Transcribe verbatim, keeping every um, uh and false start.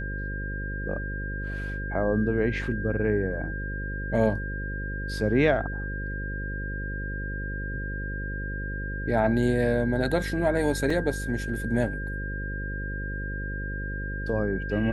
لا، الحيوان ده بيعيش في البرية يعني. اه. سريع. يعني آه، ما نقدرش نقول عليه هو سريع، بس مش اللي في دماغك. طيب تمام.